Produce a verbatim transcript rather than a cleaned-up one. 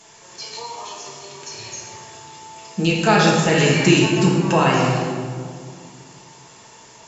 Не кажется ли ты тупая?